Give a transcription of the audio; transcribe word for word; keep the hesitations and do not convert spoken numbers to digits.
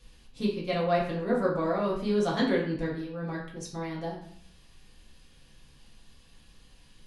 "He could get a wife in Riverboro if he was a hundred and thirty," remarked Miss Miranda.